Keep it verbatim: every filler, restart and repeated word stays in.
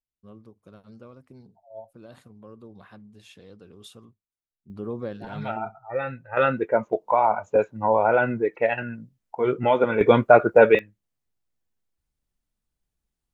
رونالدو والكلام ده، ولكن اه. في الاخر برضه محدش هيقدر يوصل بربع اللي يا عم، عمله. هالاند هالاند كان فقاعة اساسا. هو هالاند كان كل معظم الاجوان بتاعته تابن.